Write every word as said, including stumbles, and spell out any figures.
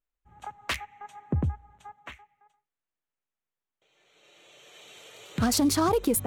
عشان شعرك يست